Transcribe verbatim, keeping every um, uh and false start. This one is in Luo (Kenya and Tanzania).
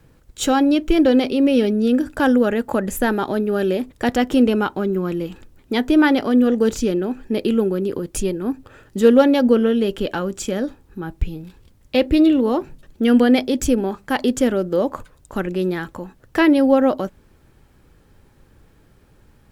Chon nyithindo ne imiyo nying kaluwore kod sama onyuole kata kinde ma onyuole. Nyathi mane onyuol gotieno ne iluongo ni Otieno. Joluo ne golo leke auchiel mapiny. E piny Luo, nyombo ne itimo ka itero dhok korgi nyako. Kane wuoro